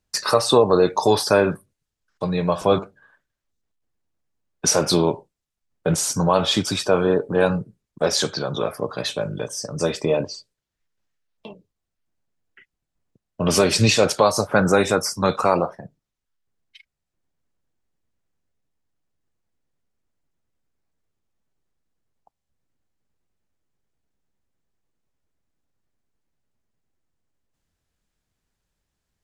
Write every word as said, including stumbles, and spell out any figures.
ist krass so, aber der Großteil von ihrem Erfolg ist halt so, wenn es normale Schiedsrichter wär, wären, weiß ich, ob die dann so erfolgreich wären in den letzten Jahren, sage ich dir ehrlich. Und das sage ich nicht als Barca-Fan, sage ich als neutraler Fan.